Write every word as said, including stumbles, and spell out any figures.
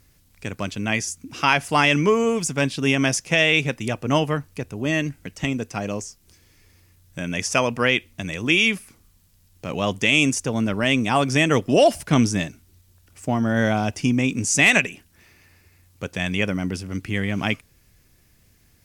Get a bunch of nice high-flying moves. Eventually M S K hit the up and over, get the win, retain the titles. Then they celebrate and they leave. But while Dane's still in the ring, Alexander Wolf comes in, former uh, teammate Insanity. But then the other members of Imperium, Ike